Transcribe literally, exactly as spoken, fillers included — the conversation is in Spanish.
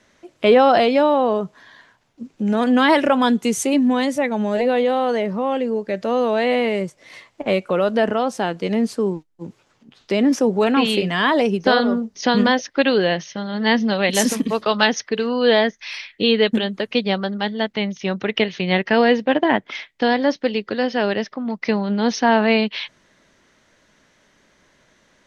Ellos, ellos, no, no es el romanticismo ese, como digo yo, de Hollywood, que todo es eh, color de rosa. Tienen su, tienen sus buenos Sí, finales y todo. son, son más crudas, son unas novelas un poco más crudas y de pronto que llaman más la atención porque al fin y al cabo es verdad. Todas las películas ahora es como que uno sabe